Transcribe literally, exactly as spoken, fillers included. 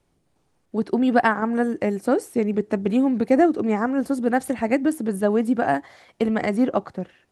وتقومي بقى عامله ال- الصوص، يعني بتتبليهم بكده، وتقومي عامله الصوص بنفس الحاجات، بس بتزودي بقى المقادير اكتر.